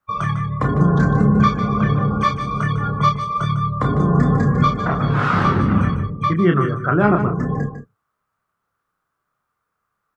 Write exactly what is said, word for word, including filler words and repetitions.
இது என்னுடைய கல்யாண பத்திரிகை.